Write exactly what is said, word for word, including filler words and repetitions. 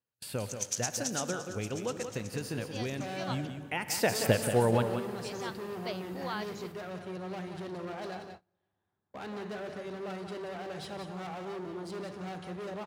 So that's another way to look at things, isn't it? When you access that four oh one. وأن الدعوة إلى الله جل وعلا شرفها عظيم ومنزلتها كبيرة